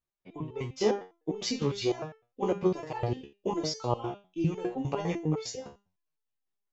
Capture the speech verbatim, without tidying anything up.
un metge, un cirurgià, un apotecari, una escola i una companya comercial.